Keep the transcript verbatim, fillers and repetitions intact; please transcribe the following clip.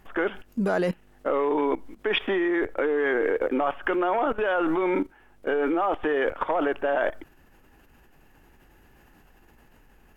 Oscar. بله. پشتی ناسکر نوازی از بوم ناس خالتا